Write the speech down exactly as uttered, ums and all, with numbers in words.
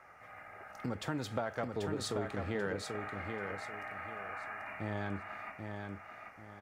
I'm going to turn this back up a little bit so we can hear it. So we can hear it. So we can hear it. And and and.